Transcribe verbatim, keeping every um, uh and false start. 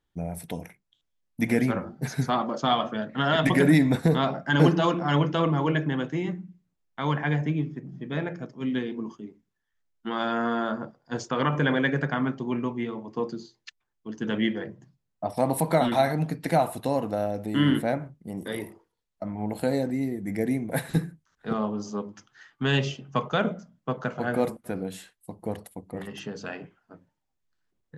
لا فطار، دي جريمة. بصراحه صعبه صعبه فعلا. انا انا دي فاكر. جريمة. آه، انا قلت اول انا قلت اول ما هقول لك نباتيه، اول حاجه هتيجي في في بالك هتقول لي ملوخيه. ما استغربت لما لقيتك عمال تقول لوبيا وبطاطس، قلت ده بيبعد. اصل انا بفكر على حاجة امم ممكن تيجي على الفطار ده، دي امم فاهم يعني. ايوه. اما الملوخية دي دي جريمة. اه بالظبط. ماشي، فكرت فكر في حاجه. فكرت يا باشا، فكرت فكرت. ماشي يا سعيد.